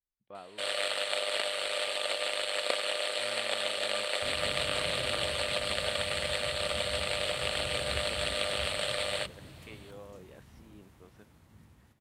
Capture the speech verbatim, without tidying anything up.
Badu. Que yo y así, entonces